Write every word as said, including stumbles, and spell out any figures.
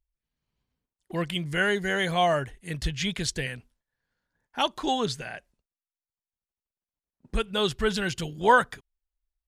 working very, very hard in Tajikistan. How cool is that? Putting those prisoners to work